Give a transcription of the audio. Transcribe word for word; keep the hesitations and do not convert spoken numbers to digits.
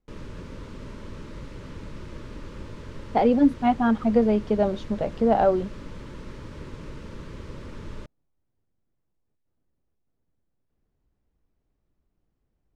تقريبا سمعت عن حاجة زي كده، مش متأكدة قوي.